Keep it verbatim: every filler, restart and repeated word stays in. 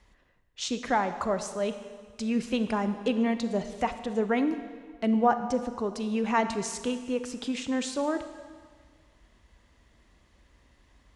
She cried coarsely, "Do you think I am ignorant of the theft of the ring, and what difficulty you had to escape the executioner's sword?"